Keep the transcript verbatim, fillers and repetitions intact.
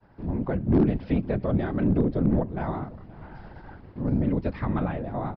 ผมก็ดู Netflix แต่ตอนนี้มันดูจนหมดแล้วอ่ะมันไม่รู้จะทำอะไรแล้วอ่ะ